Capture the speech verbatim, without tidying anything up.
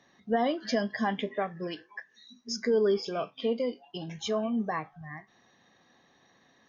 Wellington Country Public School is located in John Bachman.